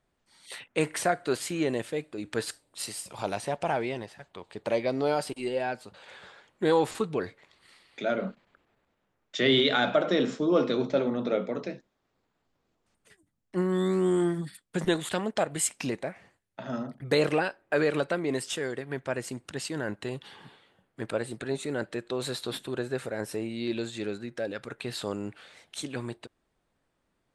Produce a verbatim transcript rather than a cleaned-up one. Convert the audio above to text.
Exacto, sí, en efecto. Y pues sí, ojalá sea para bien, exacto. Que traigan nuevas ideas, nuevo fútbol. Claro. Che, y aparte del fútbol, ¿te gusta algún otro deporte? Mm, pues me gusta montar bicicleta. Ajá. Verla, verla también es chévere, me parece impresionante. Me parece impresionante todos estos tours de Francia y los Giros de Italia porque son kilómetros